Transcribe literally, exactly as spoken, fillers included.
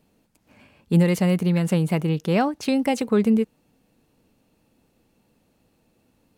이 노래 전해드리면서 인사드릴게요. 지금까지 골든디